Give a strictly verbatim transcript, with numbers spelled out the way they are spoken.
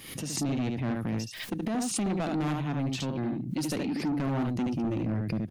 This is maybe a paraphrase. The best thing about not having children is that you can go on thinking that you're a good